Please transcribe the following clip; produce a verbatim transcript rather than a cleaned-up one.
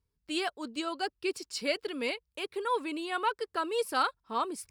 वित्तीय उद्योगक किछु क्षेत्रमे एखनहु विनियमक कमीसँ हम स्तब्ध छी।